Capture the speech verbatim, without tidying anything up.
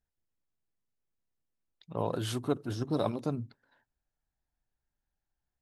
اه الجوكر الجوكر عامة.